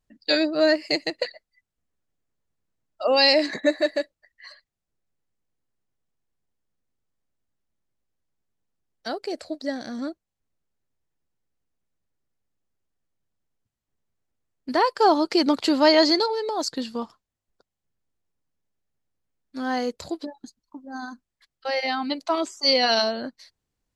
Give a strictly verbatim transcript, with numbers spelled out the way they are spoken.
Je- Ouais. Ouais. Ah, ok, trop bien. Uhum. D'accord, ok. Donc tu voyages énormément, à ce que je vois. Ouais, trop bien, c'est trop bien. Ouais, en même temps, c'est euh,